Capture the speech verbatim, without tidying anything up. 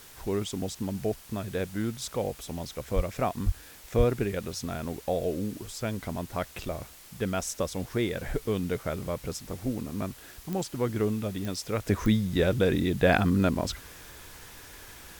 så måste man bottna i det budskap som man ska föra fram. Förberedelserna är nog A och O. Sen kan man tackla det mesta som sker under själva presentationen. Men man måste vara grundad i en strategi eller i det ämne man ska.